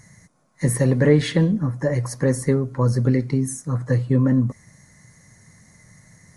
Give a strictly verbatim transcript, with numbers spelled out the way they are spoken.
A celebration of the expressive possibilities of the human body.